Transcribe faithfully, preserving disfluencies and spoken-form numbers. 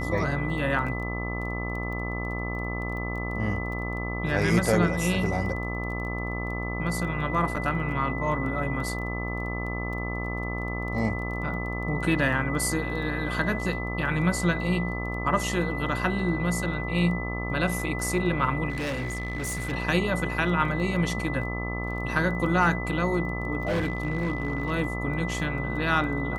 أهمية يعني. امم يعني ايه طيب مثلا الاساسيات ايه اللي عندك؟ مثلا انا بعرف اتعامل مع الباور بي اي مثلا امم آه، وكده يعني. بس آه، حاجات يعني مثلا ايه معرفش غير احلل مثلا ايه ملف اكسل معمول جاهز، بس في الحقيقة في الحالة العملية مش كده. الحاجات كلها على الكلاود والدايركت مود واللايف كونكشن اللي هي على